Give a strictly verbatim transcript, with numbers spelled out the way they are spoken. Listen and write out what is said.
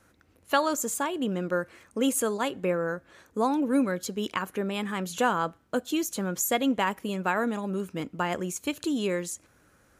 Fellow Society member Lisa Lightbearer, long rumored to be after Mannheim's job, accused him of setting back the environmental movement by at least fifty years